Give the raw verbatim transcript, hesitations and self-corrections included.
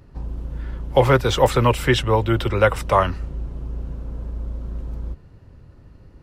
Ovid is often not feasible due to the lack of time.